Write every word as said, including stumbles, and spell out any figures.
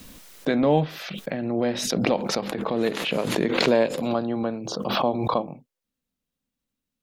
The north and west blocks of the college are declared monuments of Hong Kong.